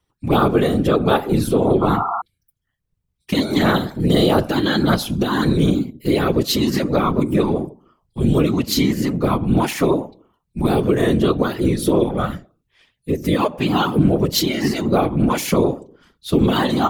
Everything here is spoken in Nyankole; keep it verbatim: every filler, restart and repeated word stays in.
bwa burengyo bwa izooba. Kenya neyatana na Sudani eya bukiizi bwa buryo omuri bukiizi bwa bumosho bwa burengyo bwa izooba. Ethiopia omu bukiizi bwa bumosho, Somalia